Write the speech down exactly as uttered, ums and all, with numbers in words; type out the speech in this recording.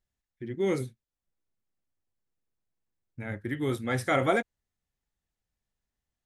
Perigoso. Não, é perigoso. Mas, cara, vale a